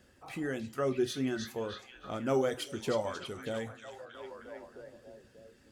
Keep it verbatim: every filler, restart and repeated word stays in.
here and throw this in for uh, no extra charge, okay?